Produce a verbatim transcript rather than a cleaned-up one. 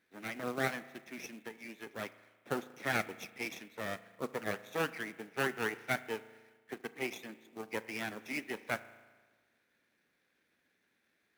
And I know there are institutions that use it like post-CABG patients, uh, open heart surgery, been very, very effective because the patients will get the analgesia effect